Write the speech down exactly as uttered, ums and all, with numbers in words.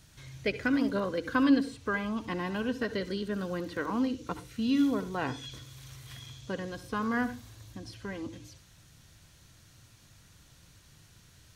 They come and go. They come in the spring, and I notice that they leave in the winter. Only a few are left. But in the summer and spring, it's